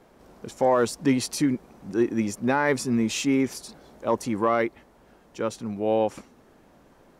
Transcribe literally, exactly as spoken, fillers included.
As far as these two, th these knives and these sheaths, L T Wright, Justin Wolf,